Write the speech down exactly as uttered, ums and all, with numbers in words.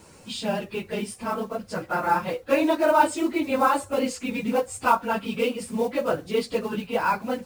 शहर के कई स्थानों पर चलता रहा है। कई नगरवासियों के निवास पर इसकी विधिवत स्थापना की गई। इस मौके पर ज्येष्ठ गौरी के आगमन